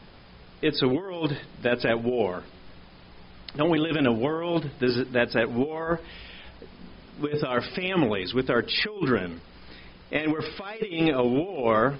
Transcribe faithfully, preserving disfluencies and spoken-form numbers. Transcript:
It's a world that's at war. Don't we live in a world that's at war with our families, with our children? And we're fighting a war